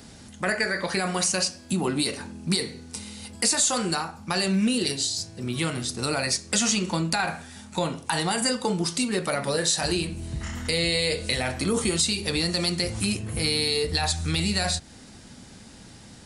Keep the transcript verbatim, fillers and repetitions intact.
para que recogiera muestras y volviera. Bien, esa sonda vale miles de millones de dólares, eso sin contar con, además del combustible para poder salir, eh, el artilugio en sí, evidentemente, y eh, las medidas